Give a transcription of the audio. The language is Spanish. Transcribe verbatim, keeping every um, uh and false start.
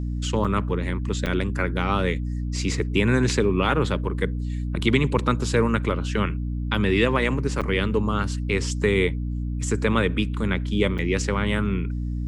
persona, por ejemplo, sea la encargada de si se tiene en el celular, o sea, porque aquí es bien importante hacer una aclaración. A medida vayamos desarrollando más este, este tema de Bitcoin aquí, a medida se vayan